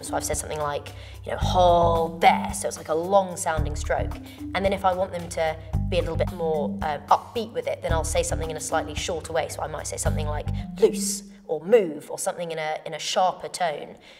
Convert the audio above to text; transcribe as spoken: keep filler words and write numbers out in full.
So I've said something like, you know, hold there, so it's like a long sounding stroke. And then if I want them to be a little bit more uh, upbeat with it, then I'll say something in a slightly shorter way. So I might say something like loose or move or something in a, in a sharper tone.